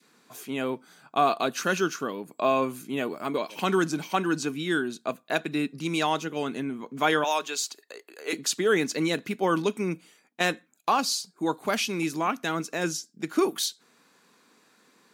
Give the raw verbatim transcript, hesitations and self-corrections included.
you know, uh, a treasure trove of, you know, hundreds and hundreds of years of epidemiological and, and virologist experience. And yet people are looking at us who are questioning these lockdowns as the kooks.